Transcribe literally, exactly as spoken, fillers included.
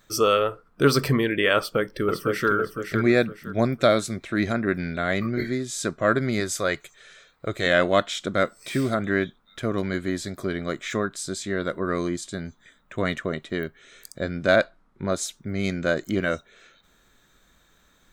There's a, there's a community aspect to it for sure, for sure. And we had sure. one thousand three hundred nine movies, so part of me is like, okay, I watched about two hundred total movies, including like shorts this year that were released in twenty twenty-two, and that must mean that, you know,